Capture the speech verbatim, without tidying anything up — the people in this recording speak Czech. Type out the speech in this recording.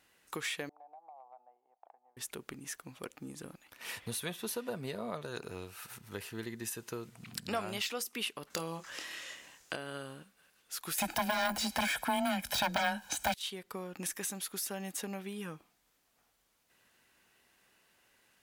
košem nenamalovaný je pro ně vystoupení z komfortní zóny. No svým způsobem jo, ale ve chvíli, kdy se to dá... No mně šlo spíš o to uh, zkusit to vyjádřit trošku jinak. Třeba stačí jako dneska jsem zkusila něco novýho.